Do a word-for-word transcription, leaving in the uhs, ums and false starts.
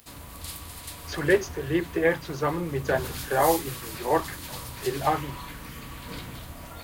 Zuletzt lebte er zusammen mit seiner Frau in New York und Tel Aviv.